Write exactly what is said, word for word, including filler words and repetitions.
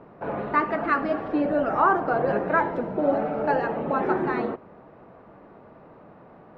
ta cần thao viên kia rương là ó rồi có rửa trọt chụp pua từ ở qua sọc tay